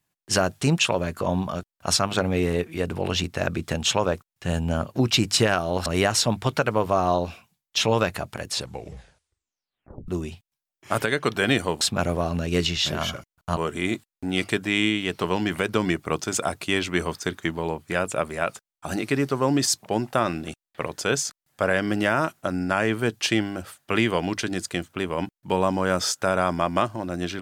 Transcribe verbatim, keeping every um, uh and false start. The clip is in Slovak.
za tým človekom. A samozrejme je, je dôležité, aby ten človek, ten učiteľ, ja som potreboval človeka pred sebou. Louis. A tak ako Danny ho smeroval na Ježiša. Hovorí, niekedy je to veľmi vedomý proces a kiež by ho v cirkvi bolo viac a viac. Ale niekedy je to veľmi spontánny proces. Pre mňa najväčším vplyvom, učeneckým vplyvom bola moja stará mama. Ona nežila